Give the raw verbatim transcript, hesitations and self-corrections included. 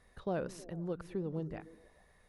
close and look through the window.